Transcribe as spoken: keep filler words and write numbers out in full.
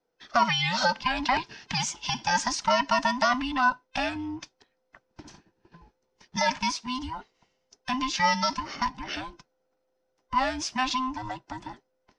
However you hope you enjoyed, please hit the subscribe button down below and like this video, and be sure not to hurt your hand while smashing the like button.